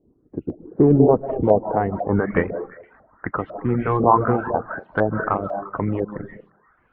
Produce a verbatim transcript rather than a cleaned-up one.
There's so much more time in a day because we no longer have to spend hours commuting.